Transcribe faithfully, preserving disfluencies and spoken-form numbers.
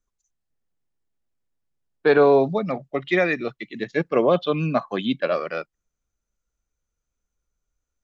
Pero bueno, cualquiera de los que desees probar son una joyita, la verdad.